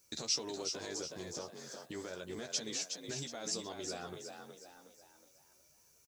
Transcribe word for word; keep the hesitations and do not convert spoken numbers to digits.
Itt hasonló volt a helyzet, mint a Juve elleni meccsen is. Ne hibázzon a Milán.